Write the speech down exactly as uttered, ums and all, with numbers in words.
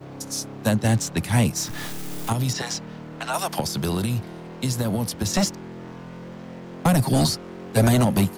that that's the case. Avi says another possibility is that what's persistent particles, they may not be